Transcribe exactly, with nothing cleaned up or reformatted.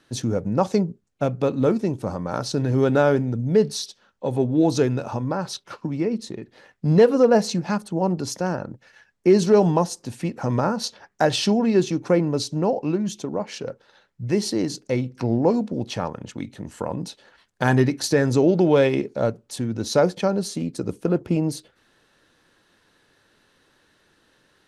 who have nothing uh, but loathing for Hamas and who are now in the midst of a war zone that Hamas created. Nevertheless, you have to understand, Israel must defeat Hamas as surely as Ukraine must not lose to Russia. This is a global challenge we confront, and it extends all the way uh, to the South China Sea, to the Philippines,